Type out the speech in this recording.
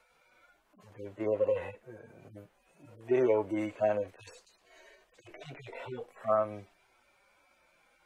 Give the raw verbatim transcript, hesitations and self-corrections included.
to be able to uh, video be kind of just, you can help from